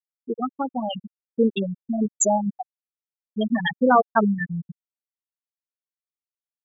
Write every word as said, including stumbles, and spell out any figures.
หรือว่าเข้าใจคุณเองแค่แจ้งในฐานะที่เราทำงาน